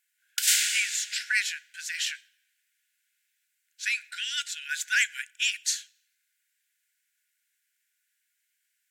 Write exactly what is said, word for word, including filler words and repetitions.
his treasured possession. So in God's eyes, they were it.